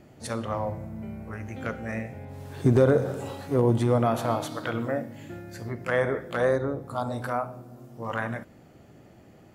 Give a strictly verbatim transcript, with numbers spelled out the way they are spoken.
चल रहा हो, कोई दिक्कत नहीं। इधर वो जीवन आशा हॉस्पिटल में सभी पैर पैर खाने का वो रहने